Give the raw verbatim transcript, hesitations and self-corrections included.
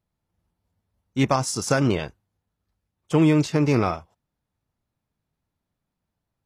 一八四三年，中英签订了